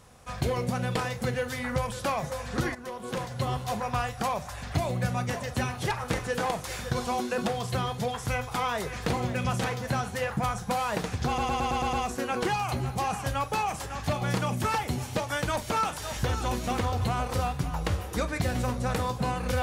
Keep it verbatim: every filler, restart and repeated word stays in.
Wolf on the mic with the re-rub stuff. Re-rub stuff from over my cuff. How them I get it and can't get it off. Put on the post and post them eye. Count them a sight it as they pass by. Pass in a car, pass in a bus. Come in no flight, come in no fuss. Get up, turn up and rock. You be get up, turn up and rock.